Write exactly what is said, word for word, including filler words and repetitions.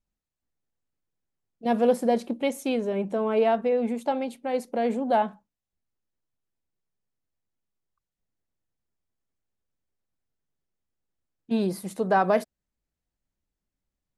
na velocidade que precisa. Então a I A veio justamente para isso, para ajudar. Isso, estudar bastante.